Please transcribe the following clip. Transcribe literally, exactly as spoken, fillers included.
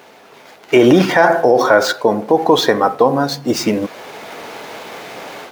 Elija hojas con pocos hematomas y sin